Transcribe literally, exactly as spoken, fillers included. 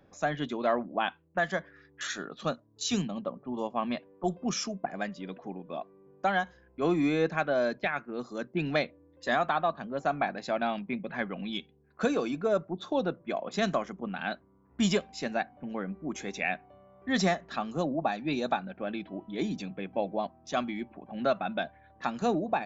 三十九点五万，但是尺寸、性能等诸多方面都不输百万级的酷路泽。当然，由于它的价格和定位，想要达到坦克三百的销量并不太容易，可有一个不错的表现倒是不难，毕竟现在中国人不缺钱。日前，坦克五百越野版的专利图也已经被曝光，相比于普通的版本，坦克五百